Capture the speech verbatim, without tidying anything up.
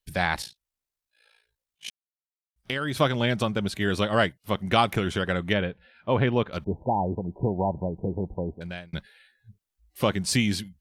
that. Ares fucking lands on Themyscira, is like, all right, fucking God Killer's here, I gotta get it. Oh, hey, look, a disguise, let me kill Roderick, take her place, and then fucking sees